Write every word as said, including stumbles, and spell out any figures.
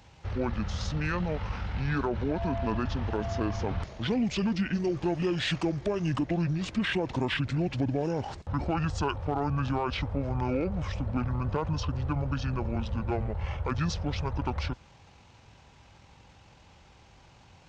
ходят в смену и работают над этим процессом. Жалуются люди и на управляющие компании, которые не спешат крошить лед во дворах. Приходится порой надевать шипованную обувь, чтобы элементарно сходить до магазина возле дома. Один сплошной каток.